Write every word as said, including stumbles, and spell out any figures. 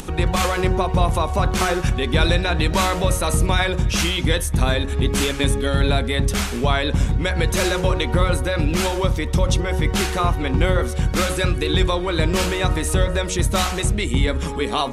The bar and him pop off a fat pile. The girl in the bar bust a smile. She get style. The tameless girl I get wild. Make me tell about the girls them know if it touch me, if it kick off my nerves. Girls them deliver well and know me if it serve them. She start misbehave. We have